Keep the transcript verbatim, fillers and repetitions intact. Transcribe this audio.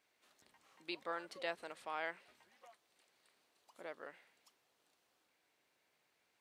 be burned to death in a fire. Whatever.